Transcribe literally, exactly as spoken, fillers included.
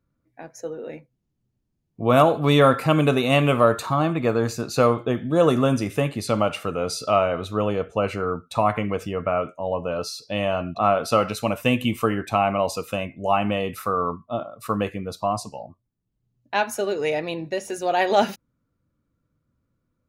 Absolutely. Well, we are coming to the end of our time together. So, so really, Lindsay, thank you so much for this. Uh, it was really a pleasure talking with you about all of this. And uh, so I just want to thank you for your time and also thank Limeade for, uh, for making this possible. Absolutely. I mean, this is what I love.